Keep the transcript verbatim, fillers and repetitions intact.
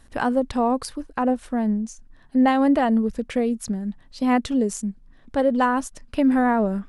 to other talks with other friends, and now and then with the tradesmen she had to listen. But at last came her hour.